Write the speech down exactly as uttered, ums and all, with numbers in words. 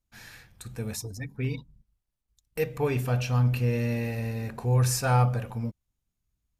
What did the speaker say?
tutte queste cose qui. E poi faccio anche corsa per comunque